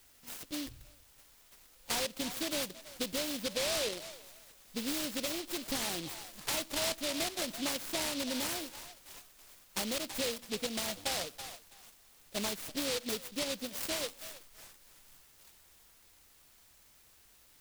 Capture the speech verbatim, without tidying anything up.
speak. I have considered the days of old, the years of ancient times. I call to remembrance my song in the night. I meditate within my heart, and my spirit makes diligent search.